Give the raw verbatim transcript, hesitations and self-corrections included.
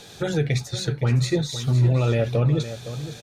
Algunes d'aquestes seqüències són molt aleatòries